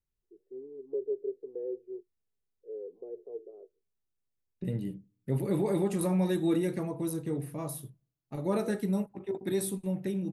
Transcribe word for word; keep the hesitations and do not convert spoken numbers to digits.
e sim manter um preço médio é, mais saudável. Entendi. Eu vou, eu vou, eu vou te usar uma alegoria que é uma coisa que eu faço. Agora até que não, porque o preço não tem